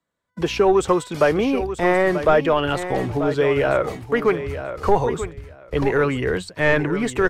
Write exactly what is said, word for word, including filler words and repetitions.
The show was hosted by me hosted and by, by John Ascombe, who was a uh, frequent uh, co-host in the early years, and we used to